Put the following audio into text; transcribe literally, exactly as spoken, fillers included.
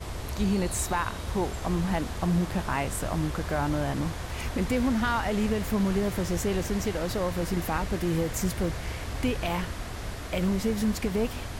give hende et svar på, om, han, om hun kan rejse, om hun kan gøre noget andet. Men det, hun har alligevel formuleret for sig selv, og sådan set også over for sin far på det her tidspunkt, det er, at hun, hvis hun skal væk